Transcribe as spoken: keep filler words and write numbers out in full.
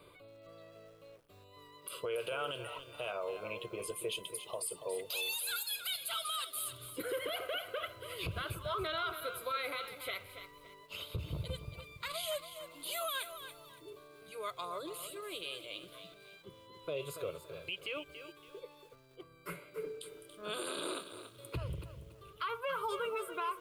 If we are down in hell, we need to be as efficient as possible. That's long enough, that's why I had to check. You are... You are all infuriating. Hey, just go to bed. Me too? I've been holding this back